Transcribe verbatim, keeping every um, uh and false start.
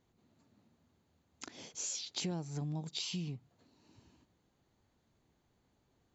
сейчас замолчи